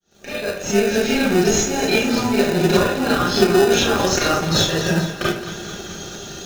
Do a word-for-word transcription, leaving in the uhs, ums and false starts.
Zählt für viele Buddhisten ebenso wie eine bedeutende archäologische Ausgrabungsstätte.